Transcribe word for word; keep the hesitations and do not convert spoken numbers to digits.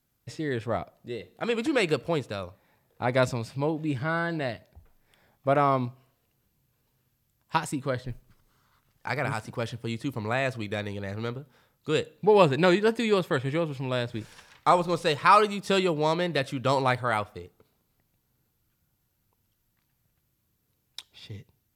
Serious route. Yeah. I mean, but you made good points, though. I got some smoke behind that. But, um, hot seat question. I got a hot seat question for you, too, from last week that I didn't get asked. Remember? Good. What was it? No, let's do yours first, because yours was from last week. I was going to say, how did you tell your woman that you don't like her outfit? Shit.